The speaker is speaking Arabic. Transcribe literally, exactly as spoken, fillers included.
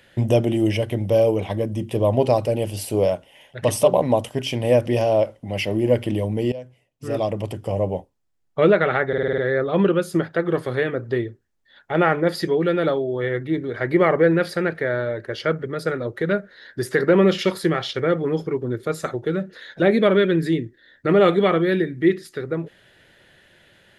دبليو جاك ان باو والحاجات دي بتبقى متعة تانية في السواقة. اكيد بس طبعا طبعا. ما اعتقدش ان هي فيها مشاويرك اليومية زي مم. العربيات الكهرباء. هقول لك على حاجه، هي الامر بس محتاج رفاهيه ماديه. انا عن نفسي بقول انا لو هجيب هجيب عربيه لنفسي انا ك... كشاب مثلا او كده، لاستخدام انا الشخصي مع الشباب ونخرج ونتفسح وكده، لا اجيب عربيه بنزين. انما لو اجيب عربيه للبيت استخدام